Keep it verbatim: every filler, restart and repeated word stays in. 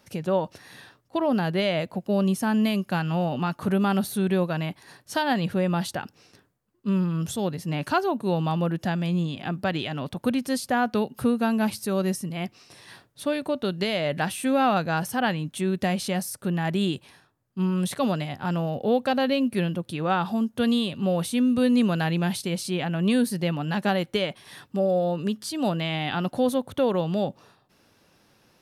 けど、コロナでここに、さんねんかんの、まあ、車の数量がね、さらに増えました。うん、そうですね。家族を守るために、やっぱりあの独立した後、空間が必要ですね。そういうことで、ラッシュアワーがさらに渋滞しやすくなり、うん、しかもね、あの、大型連休の時は、本当にもう新聞にもなりましてし、あの、ニュースでも流れて、もう道もね、あの、高速道路も、